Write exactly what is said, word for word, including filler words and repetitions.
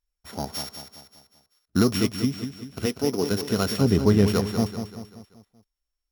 France. L'objectif, répondre aux aspirations des voyageurs français.